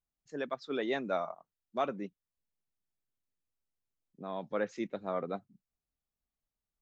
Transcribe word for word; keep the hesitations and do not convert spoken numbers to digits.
se le pasó leyenda, Bardi. No, pobrecitos, la verdad.